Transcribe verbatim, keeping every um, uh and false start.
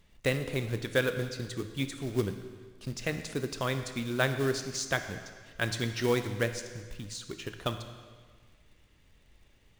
Then came her development into a beautiful woman, content for the time to be languorously stagnant and to enjoy the rest and peace which had come to her.